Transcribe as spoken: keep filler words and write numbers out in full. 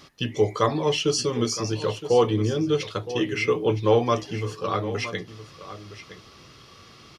Die Programmausschüsse müssen sich auf koordinierende, strategische und normative Fragen beschränken.